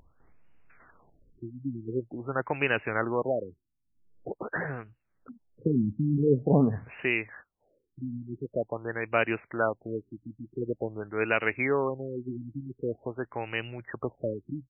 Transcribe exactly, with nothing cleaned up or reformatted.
Sí, sí, es una combinación algo rara. Sí, sí, me extraña. Sí, y acá también hay varios platos así típicos dependiendo de la región. En México se come mucho pescado frito,